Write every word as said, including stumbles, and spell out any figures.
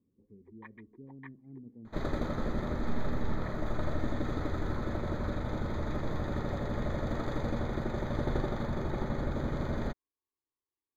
di adesione hanno